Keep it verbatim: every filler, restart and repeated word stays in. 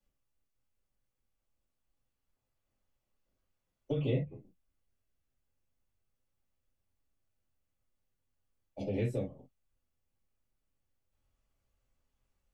Ok, intéressant.